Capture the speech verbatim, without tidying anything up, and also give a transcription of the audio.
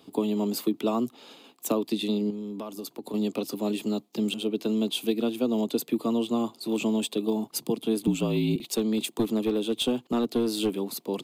Spokojnie mamy swój plan. Cały tydzień bardzo spokojnie pracowaliśmy nad tym, żeby ten mecz wygrać. Wiadomo, to jest piłka nożna, złożoność tego sportu jest duża i chcemy mieć wpływ na wiele rzeczy, no ale to jest żywioł sport.